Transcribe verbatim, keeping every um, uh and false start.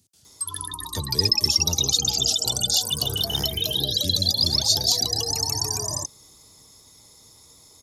També és una de les majors fonts del rar de l'orquidi i del cesi.